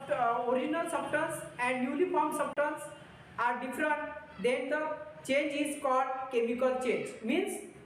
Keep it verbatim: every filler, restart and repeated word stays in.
uh, original substance and newly formed substance are different, then the change is called chemical change. Means